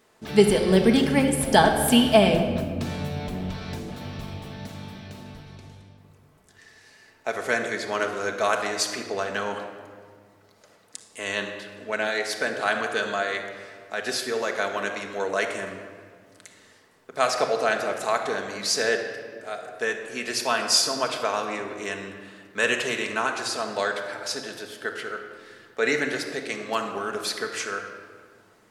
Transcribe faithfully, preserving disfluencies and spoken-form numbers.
Visit liberty grace dot c a. I have a friend who's one of the godliest people I know. And when I spend time with him, I, I just feel like I want to be more like him. The past couple times I've talked to him, he said uh, that he just finds so much value in meditating not just on large passages of Scripture, but even just picking one word of Scripture